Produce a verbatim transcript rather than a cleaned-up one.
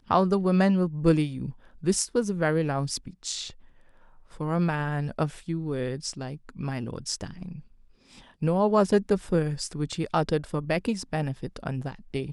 how the women will bully you. This was a very loud speech. For a man, a few words like my Lord Stein. Nor was it the first which he uttered for Becky's benefit on that day.